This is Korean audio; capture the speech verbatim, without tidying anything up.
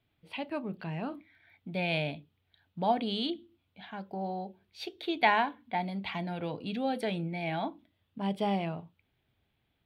살펴볼까요? 네, 머리하고 식히다 라는 단어로 이루어져 있네요. 맞아요.